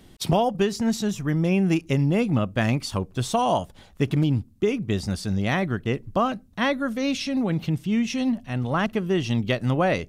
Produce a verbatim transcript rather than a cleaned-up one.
Small businesses remain the enigma banks hope to solve. They can mean big business in the aggregate, but aggravation when confusion and lack of vision get in the way.